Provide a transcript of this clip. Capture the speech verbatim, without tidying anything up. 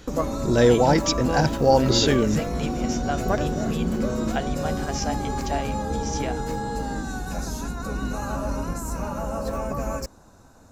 Lay white in F one soon. Nickname is Lamine Queen, Aliman Hassan and Chai Bisya.